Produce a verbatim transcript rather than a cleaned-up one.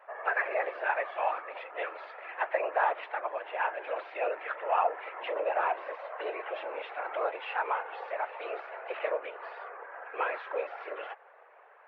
Para realizar as ordens de Deus, a Trindade estava rodeada de um oceano virtual de inumeráveis espíritos ministradores chamados serafins e querubins, mais conhecidos